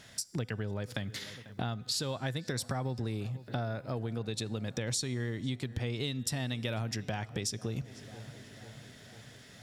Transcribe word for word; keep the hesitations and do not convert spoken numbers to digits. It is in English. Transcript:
like a real life thing. Um, so I think there's probably uh, a Wingle digit limit there. So you're you could pay in ten and get one hundred back basically.